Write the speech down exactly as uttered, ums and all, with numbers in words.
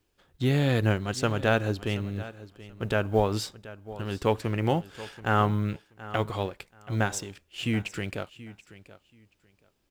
Yeah, no, my, so my dad has been, my dad was, I don't really talk to him anymore, um, alcoholic, a massive, huge drinker.